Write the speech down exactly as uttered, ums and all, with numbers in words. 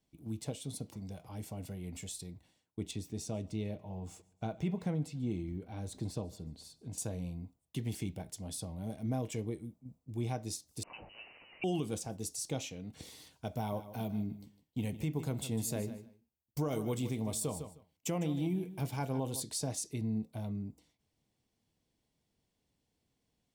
we touched on something that I find very interesting, which is this idea of uh, people coming to you as consultants and saying, give me feedback to my song. And Meldra, we, we had this, this, all of us had this discussion about, um, you know, people come to you and say, bro, what do you think of my song? Johnny, you have had a lot of success in um,